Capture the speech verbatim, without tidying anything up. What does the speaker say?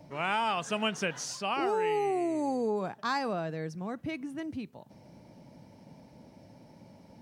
Wow, someone said sorry. Ooh, Iowa, there's more pigs than people.